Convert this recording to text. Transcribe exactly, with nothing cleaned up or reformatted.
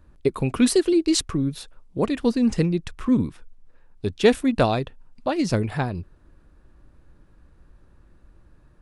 It conclusively disproves what it was intended to prove, that Geoffrey died by his own hand.